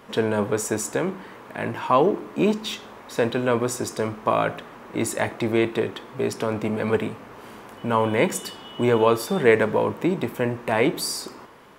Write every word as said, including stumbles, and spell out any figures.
central nervous system and how each central nervous system part is activated based on the memory. Now next, we have also read about the different types